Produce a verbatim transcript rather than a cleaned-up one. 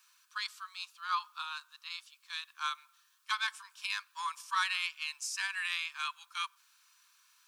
pray for me throughout uh, the day if you could. Um, got back from camp on Friday and Saturday, uh, woke up